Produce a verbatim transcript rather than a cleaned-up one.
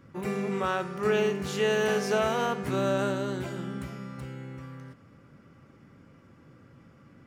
My bridges are burned.